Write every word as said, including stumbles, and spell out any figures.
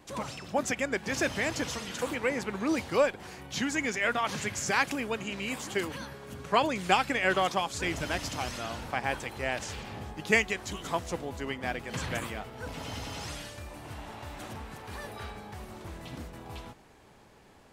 But once again, the disadvantage from Utopian Ray has been really good. Choosing his air dodges exactly when he needs to. Probably not going to air dodge off stage the next time, though, if I had to guess. You can't get too comfortable doing that against Venia.